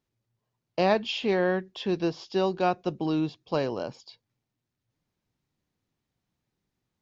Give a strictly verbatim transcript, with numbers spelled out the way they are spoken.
Add Cher to the Still Got the Blues playlist.